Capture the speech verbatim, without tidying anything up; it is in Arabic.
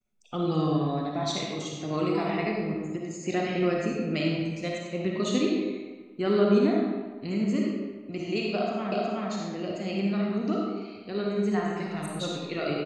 الله، انا بعشق الكشري. طب اقول لك على حاجه بمناسبه السيره الحلوه دي، بما ان انت طلعتي بتحبي الكشري، يلا بينا ننزل بالليل بقى طبعا، بقى طبعا عشان دلوقتي هيجي لنا حموضه. يلا ننزل اعزمك على بالظبط. كشري، ايه رايك؟